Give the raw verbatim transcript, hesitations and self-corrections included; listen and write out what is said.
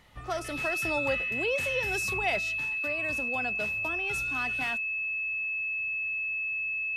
Close and personal with Wheezy and the Swish, creators of one of the funniest podcasts.